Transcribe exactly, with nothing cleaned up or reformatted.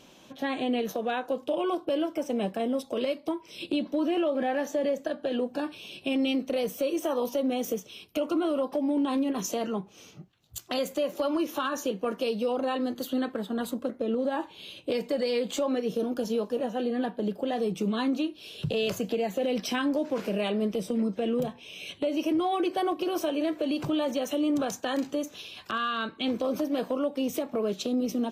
En el sobaco, todos los pelos que se me caen los colecto y pude lograr hacer esta peluca en entre seis a doce meses. Creo que me duró como un año en hacerlo. Este fue muy fácil porque yo realmente soy una persona súper peluda. Este, de hecho, me dijeron que si yo quería salir en la película de Jumanji, eh, si quería hacer el chango, porque realmente soy muy peluda. Les dije, no, ahorita no quiero salir en películas, ya salen bastantes. Ah, entonces, mejor lo que hice, aproveché y me hice una